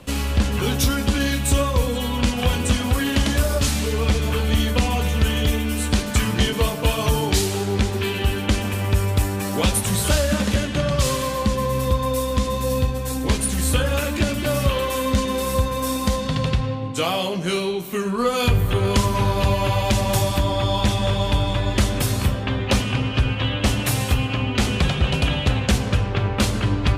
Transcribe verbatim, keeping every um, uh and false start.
The truth be told, when do we ever leave our dreams to give up our hope? What's to say I can go? What's to say I can go? Downhill forever.